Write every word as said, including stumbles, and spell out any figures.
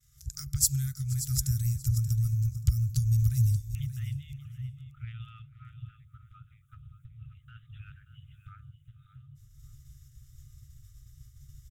Apa sebenarnya komunitas dari teman-teman Panto Mimer ini? Kita ini rela berbagai komunitas juga